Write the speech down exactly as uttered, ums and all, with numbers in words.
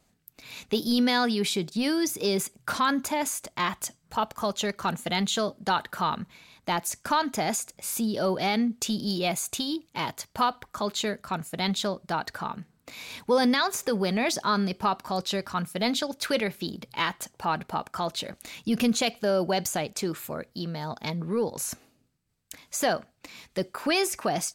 The email you should use is contest at popcultureconfidential dot com. That's contest, C O N T E S T, at popcultureconfidential dot com. We'll announce the winners on the Pop Culture Confidential Twitter feed at podpopculture. You can check the website too for email and rules. So, the quiz question